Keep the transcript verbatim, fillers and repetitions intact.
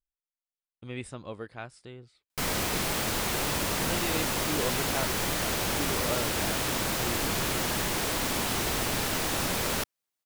Maybe some overcast days. Maybe they do overcast. Do, uh,